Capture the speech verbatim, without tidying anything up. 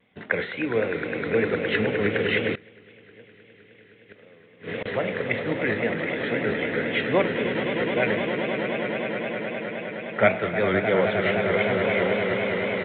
Красиво, говорит, а почему твои прочли? Посланник объяснил президенту, что это четвертый, Картер говорит, я вас очень хорошо.